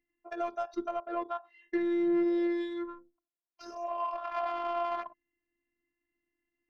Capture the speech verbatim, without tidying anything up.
pelota, chuta la pelota y...